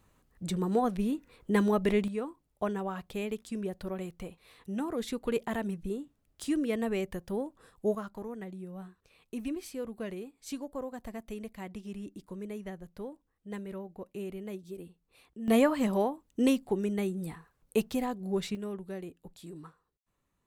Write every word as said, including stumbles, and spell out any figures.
Jumamothi na mwambĩrĩrio ona wa kerĩ kiumia tũrorete. No rũciũ kũrĩ Aramithi kiumia na wetatũ gũgakorwo na riũa. Ithimi cia ũrugarĩ cigũkorwo gatagatĩ-inĩ ka digiri ikũmi na ithathatũ na mĩrongo ĩrĩ na igĩrĩ. Nayo heho nĩ ikũmi na inya. Ĩkĩra nguo cina ũrugarĩ ũkiuma.